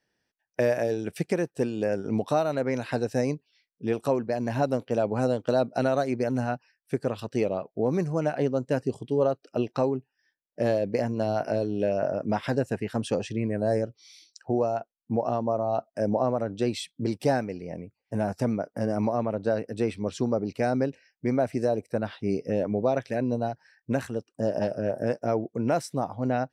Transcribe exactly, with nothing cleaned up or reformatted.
فكرة المقارنة بين الحدثين للقول بأن هذا انقلاب وهذا انقلاب، أنا رأيي بأنها فكرة خطيرة، ومن هنا أيضا تأتي خطورة القول بأن ما حدث في خمسة وعشرين يناير هو مؤامرة مؤامرة جيش بالكامل، يعني أنها تم مؤامرة جيش مرسومة بالكامل بما في ذلك تنحي مبارك، لأننا نخلط أو نصنع هنا